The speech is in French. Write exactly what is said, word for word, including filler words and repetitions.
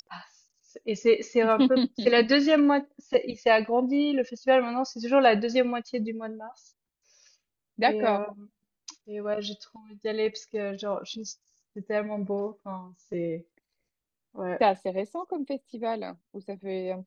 Ah, c'est- Et c'est c'est un peu, c'est la deuxième moitié, il s'est agrandi, le festival maintenant, c'est toujours la deuxième moitié du mois de mars. Et, euh, D'accord. et ouais, j'ai trop envie d'y aller parce que, genre, juste, c'est tellement beau. Enfin, c'est, ouais. C'est assez récent comme festival, ou ça fait un